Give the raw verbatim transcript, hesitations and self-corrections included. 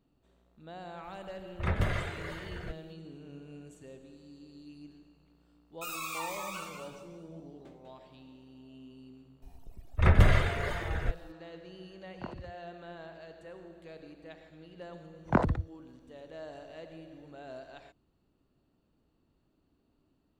ما على المحسنين من سبيل والله غفور رحيم. على الذين إذا ما أتوك لتحملهم قلت لا أجد ما أحمل